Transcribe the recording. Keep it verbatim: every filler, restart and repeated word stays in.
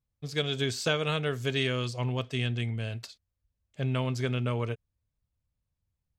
was going to do seven hundred videos on what the ending meant, and no one's going to know what it